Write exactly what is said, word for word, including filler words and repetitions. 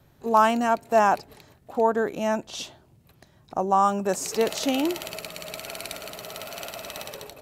line up that quarter inch along the stitching.